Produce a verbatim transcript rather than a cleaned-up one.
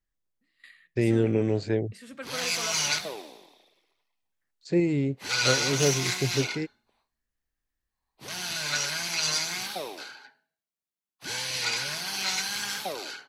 Sí, no, no, no Su, sé. su superpoder ecológico. Sí, ah, o sea, sí, siento que